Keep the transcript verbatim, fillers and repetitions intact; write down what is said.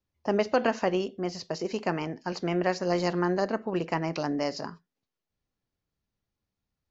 També es pot referir, més específicament, als membres de la Germandat Republicana Irlandesa.